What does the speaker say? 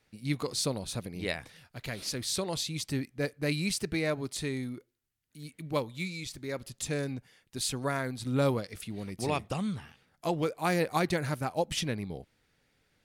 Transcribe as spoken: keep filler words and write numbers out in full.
You've got Sonos, haven't you? Yeah. Okay, so Sonos used to... They, they used to be able to... Well, you used to be able to turn the surrounds lower if you wanted to. Well, I've done that. Oh, well, I I don't have that option anymore.